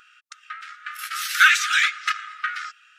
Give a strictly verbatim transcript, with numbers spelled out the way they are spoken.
Ashley!